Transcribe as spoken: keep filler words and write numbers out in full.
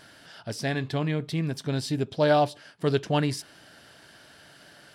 A San Antonio team that's going to see the playoffs for the twenties.